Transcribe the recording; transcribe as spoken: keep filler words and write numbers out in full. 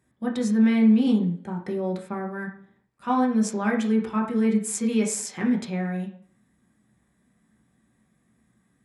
What does the man mean, thought the old farmer, calling this largely populated city a cemetery?